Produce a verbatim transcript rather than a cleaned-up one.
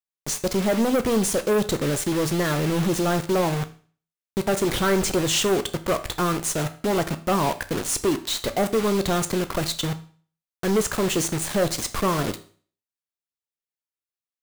that he had never been so irritable as he was now in all his life long. He felt inclined to give a short, abrupt answer, more like a bark than a speech, to everyone that asked him a question, and this consciousness hurt his pride.